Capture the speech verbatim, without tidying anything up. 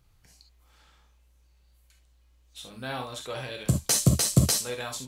So now let's go ahead and lay down some